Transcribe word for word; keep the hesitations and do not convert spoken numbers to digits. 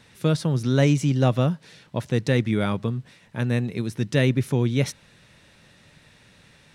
First one was Lazy Lover off their debut album, and then it was The Day Before Yesterday.